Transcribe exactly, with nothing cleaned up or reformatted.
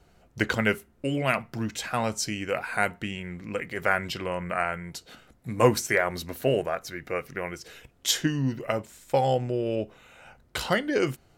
the kind of all-out brutality that had been like Evangeline and most of the albums before that, to be perfectly honest, to a far more kind of